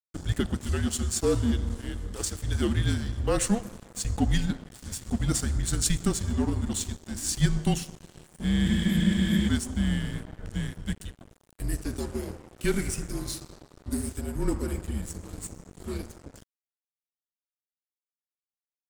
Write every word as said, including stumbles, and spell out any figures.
Aplica el cuestionario censal en, en, hacia fines de abril y mayo, cinco mil, de cinco mil a seis mil censistas y del orden de los setecientos eh, de, de, de equipo. En esta etapa, ¿qué requisitos debe tener uno para inscribirse para esto?